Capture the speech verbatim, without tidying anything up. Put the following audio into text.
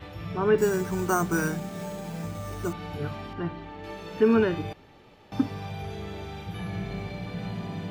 마음에 드는 정답을 넣었어요. 네, 질문해주세요.